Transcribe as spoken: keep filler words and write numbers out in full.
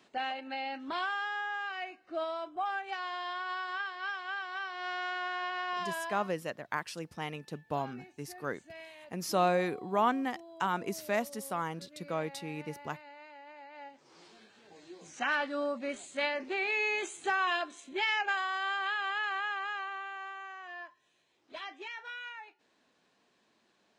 Daj me, majko moja. Discovers that they're actually planning to bomb this group. And so Ron um, is first assigned to go to this black...